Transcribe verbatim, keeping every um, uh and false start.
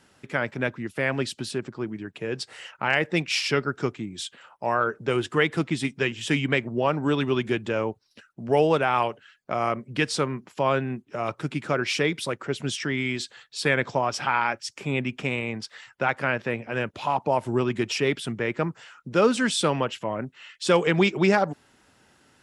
to kind of connect with your family, specifically with your kids. I think sugar cookies are those great cookies that you, so you make one really, really good dough, roll it out, um, get some fun uh, cookie cutter shapes like Christmas trees, Santa Claus hats, candy canes, that kind of thing, and then pop off really good shapes and bake them. Those are so much fun. So, and we we have